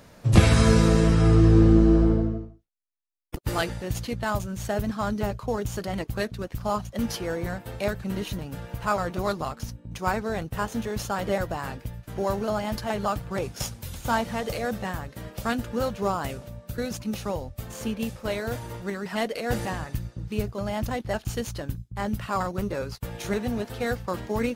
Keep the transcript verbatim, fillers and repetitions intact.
Like this two thousand seven Honda Accord sedan equipped with cloth interior, air conditioning, power door locks, driver and passenger side airbag, four-wheel anti-lock brakes, side head airbag, front-wheel drive, cruise control, C D player, rear head airbag, vehicle anti-theft system, and power windows, driven with care for forty